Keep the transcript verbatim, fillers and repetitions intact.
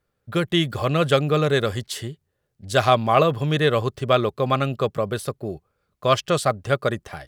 ଗୋଟି ଘନ ଜଙ୍ଗଲରେ ରହିଛି, ଯାହା ମାଳଭୂମିରେ ରହୁଥିବା ଲୋକମାନଙ୍କ ପ୍ରବେଶକୁ କଷ୍ଟସାଧ୍ୟ କରିଥାଏ ।